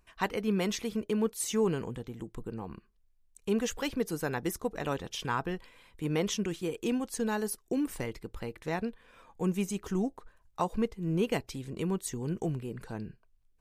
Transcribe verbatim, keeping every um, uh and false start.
hat er die menschlichen Emotionen unter die Lupe genommen. Im Gespräch mit Susanna Biskup erläutert Schnabel, wie Menschen durch ihr emotionales Umfeld geprägt werden und wie sie klug auch mit negativen Emotionen umgehen können.